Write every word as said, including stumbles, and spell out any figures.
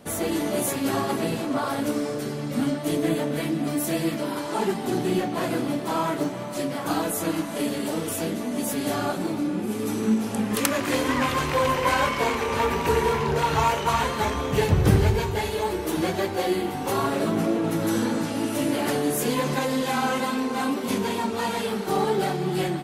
ஒரு புதிய பருவம் பாடும் சின்ன ஆசை பெரியோசை திசையாகும் உலகத்தையும் உலகத்தையும் வாழும் அதிசய கல்யாணம் நம் இதயம் வரையும் கோலம் என்